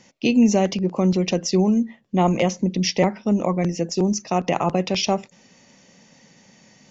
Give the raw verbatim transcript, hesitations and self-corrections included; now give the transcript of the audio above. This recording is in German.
Gegenseitige Konsultationen nahmen erst mit dem stärkeren Organisationsgrad der Arbeiterschaft